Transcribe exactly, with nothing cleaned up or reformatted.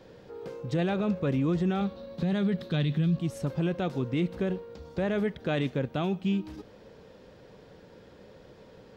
जलागम परियोजना पैराविट कार्यक्रम की सफलता को देखकर पैराविट कार्यकर्ताओं की